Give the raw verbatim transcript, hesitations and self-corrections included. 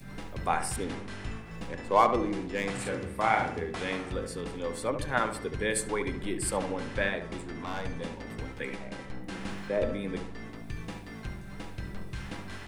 by sin. And so I believe in James chapter five there, James lets us know sometimes the best way to get someone back is remind them of what they had. That being the